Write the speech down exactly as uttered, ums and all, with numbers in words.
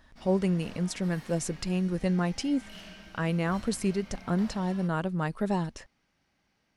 Holding the instrument thus obtained within my teeth, I now proceeded to untie the knot of my cravat.